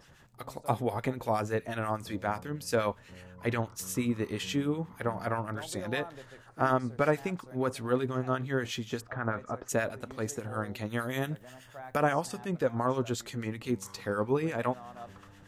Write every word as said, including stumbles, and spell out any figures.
a, a walk-in closet and an ensuite bathroom, so I don't see the issue. I don't I don't understand it. Um, but I think what's really going on here is she's just kind of upset at the place that her and Kenya are in. But I also think that Marlo just communicates terribly. I don't